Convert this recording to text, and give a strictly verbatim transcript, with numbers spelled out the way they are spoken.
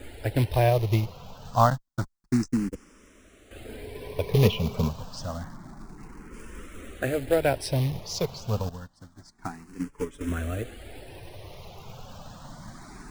I compile the beat art of pleasing a commission from a bookseller. I have brought out some six little works of this kind in the course of my life.